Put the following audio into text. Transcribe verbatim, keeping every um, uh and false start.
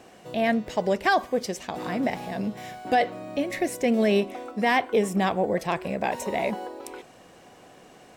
and public health, which is how I met him. But interestingly, that is not what we're talking about today.